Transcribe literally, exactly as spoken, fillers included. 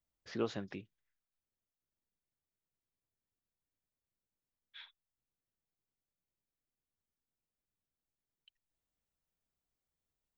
Sí lo sentí.